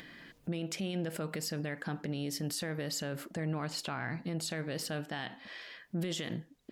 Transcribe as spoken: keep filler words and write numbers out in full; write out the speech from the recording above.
maintain the focus of their companies in service of their North Star, in service of that vision.